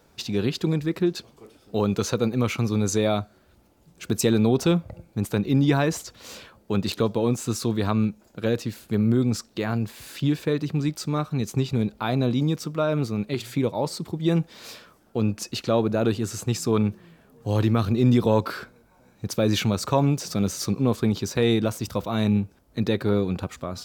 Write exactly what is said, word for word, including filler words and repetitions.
richtige Richtung entwickelt. Und das hat dann immer schon so eine sehr spezielle Note, wenn es dann Indie heißt. Und ich glaube, bei uns ist es so, wir haben relativ, wir mögen es gern, vielfältig Musik zu machen, jetzt nicht nur in einer Linie zu bleiben, sondern echt viel auch auszuprobieren. Und ich glaube, dadurch ist es nicht so ein, oh, die machen Indie-Rock, jetzt weiß ich schon, was kommt, sondern es ist so ein unaufdringliches, hey, lass dich drauf ein, entdecke und hab Spaß.